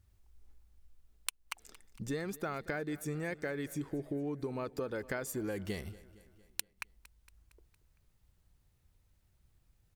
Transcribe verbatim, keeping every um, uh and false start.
Jamestown kaɖiti nye kaɖiti xoxowo dometɔ ɖeka si le Gɛn.